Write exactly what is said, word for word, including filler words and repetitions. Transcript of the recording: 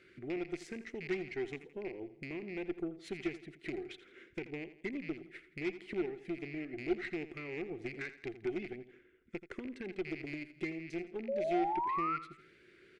one of the central dangers of all non-medical suggestive cures, that while any belief may cure through the mere emotional power of the act of believing, the content of the belief gains an undeserved appearance of